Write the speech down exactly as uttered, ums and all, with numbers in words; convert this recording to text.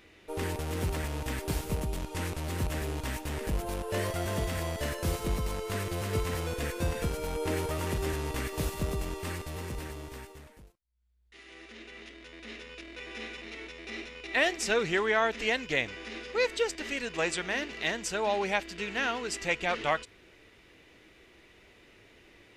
And so here we are at the end game. We've just defeated Laserman, and so all we have to do now is take out Dark